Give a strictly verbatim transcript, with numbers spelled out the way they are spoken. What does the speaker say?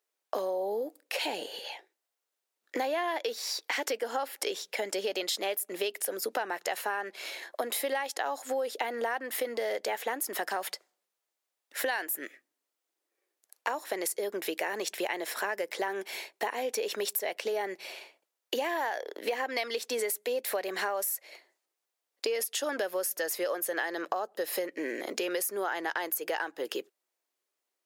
Okay. Naja, ich hatte gehofft, ich könnte hier den schnellsten Weg zum Supermarkt erfahren und vielleicht auch, wo ich einen Laden finde, der Pflanzen verkauft. Pflanzen. Auch wenn es irgendwie gar nicht wie eine Frage klang, beeilte ich mich zu erklären, ja, wir haben nämlich dieses Beet vor dem Haus. Dir ist schon bewusst, dass wir uns in einem Ort befinden, in dem es nur eine einzige Ampel gibt.